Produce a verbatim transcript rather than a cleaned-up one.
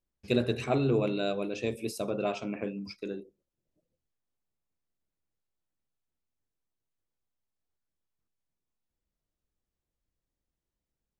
المشكله تتحل، ولا ولا شايف لسه بدري عشان نحل المشكله دي؟